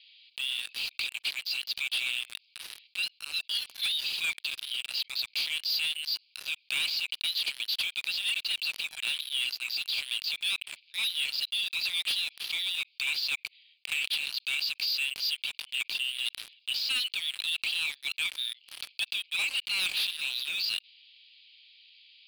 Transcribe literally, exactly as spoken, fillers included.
kind of transcends B G M. The, the overall effect of this music transcends the basic instruments too, because a lot of times if you would analyze these instruments, you might realize that, oh, these are actually fairly basic patches, basic synths, and people may call it a synth or an E P or whatever, but the way that they actually use it